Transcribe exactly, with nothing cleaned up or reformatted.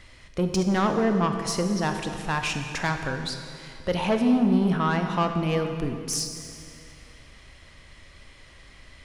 They did not wear moccasins after the fashion of trappers, but heavy knee-high hobnailed boots.